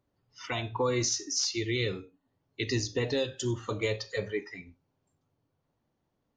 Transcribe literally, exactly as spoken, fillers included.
Francois Cyrielle, it is better to forget everything.